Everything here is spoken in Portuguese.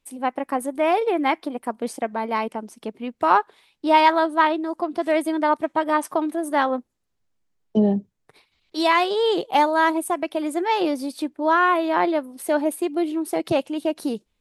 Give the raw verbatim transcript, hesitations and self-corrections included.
ele vai pra casa dele, né? Porque ele acabou de trabalhar e tal, não sei o que, pó. E aí ela vai no computadorzinho dela pra pagar as contas dela. É. E aí ela recebe aqueles e-mails de tipo, ai, olha, o seu recibo de não sei o quê, clique aqui.